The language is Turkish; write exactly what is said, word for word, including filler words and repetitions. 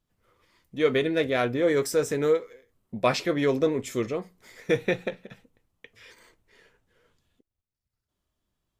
Diyor benimle gel diyor yoksa seni başka bir yoldan uçururum.